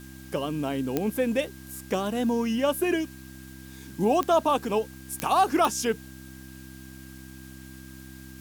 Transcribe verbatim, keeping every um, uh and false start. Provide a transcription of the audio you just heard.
館内の温泉で疲れも癒せるウォーターパークのスターフラッシュ。